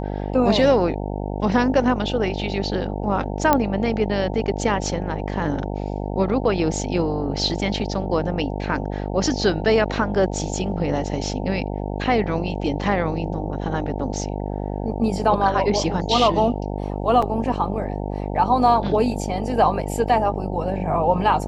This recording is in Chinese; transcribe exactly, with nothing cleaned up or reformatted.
我觉得对，我我常常跟他们说的一句就是，哇，照你们那边的这个价钱来看啊，我如果有时有时间去中国那么一趟，我是准备要胖个几斤回来才行，因为太容易点，太容易弄了，他那边东西，你你知道吗？我看他又我我喜欢吃，我老公，我老公是韩国人，然后呢，我嗯以前最早每次带他回国的时候，我们俩